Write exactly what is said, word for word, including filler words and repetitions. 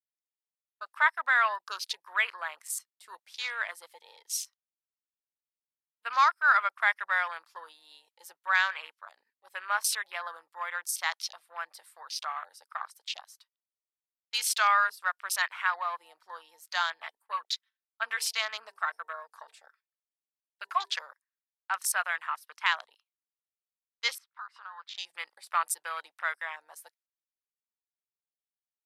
But Cracker Barrel goes to great lengths to appear as if it is. The marker of a Cracker Barrel employee is a brown apron with a mustard yellow embroidered set of one to four stars across the chest. These stars represent how well the employee has done at, quote, understanding the Cracker Barrel culture. The culture of Southern hospitality. This personal achievement responsibility program, as the